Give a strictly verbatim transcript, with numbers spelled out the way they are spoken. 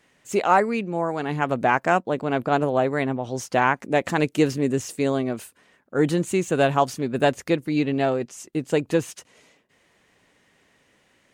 See, I read more when I have a backup, like when I've gone to the library and have a whole stack. That kind of gives me this feeling of urgency, so that helps me. But that's good for you to know. It's it's like just